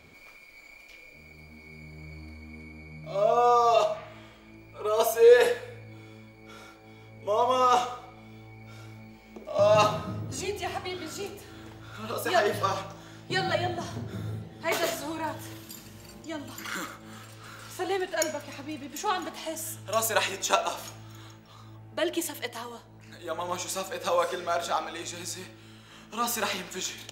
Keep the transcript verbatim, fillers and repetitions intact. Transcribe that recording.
آه راسي ماما. آه جيت يا حبيبي جيت. راسي حيفقع. يلا يلا هيدا الزهورات. يلا سلامة قلبك يا حبيبي. بشو عم بتحس؟ راسي رح يتشقف. بلكي صفقة هوا. يا ماما شو صفقة هوا؟ كل ما ارجع اعمل اجازة راسي رح ينفجر.